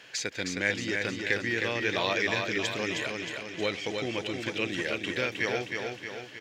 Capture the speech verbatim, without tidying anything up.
مؤسسة مالية كبيرة للعائلات الأسترالية والحكومة الفيدرالية تدافع